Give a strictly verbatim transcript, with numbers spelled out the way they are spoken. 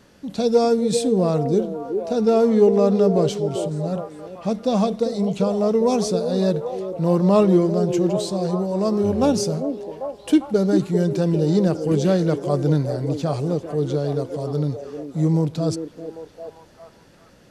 Tedavisi vardır. Tedavi yollarına başvursunlar. Hatta hatta imkanları varsa, eğer normal yoldan çocuk sahibi olamıyorlarsa, tüp bebek yöntemiyle yine koca ile kadının, yani nikahlı koca ile kadının yumurtası